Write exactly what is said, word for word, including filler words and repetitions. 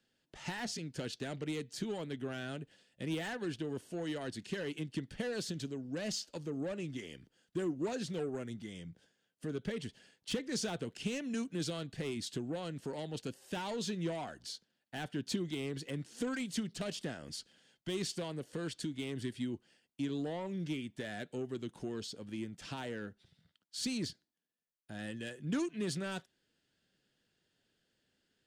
passing touchdown, but he had two on the ground, and he averaged over four yards a carry in comparison to the rest of the running game. There was no running game for the Patriots. Check this out, though. Cam Newton is on pace to run for almost one thousand yards after two games and thirty-two touchdowns based on the first two games if you elongate that over the course of the entire season. And uh, Newton is not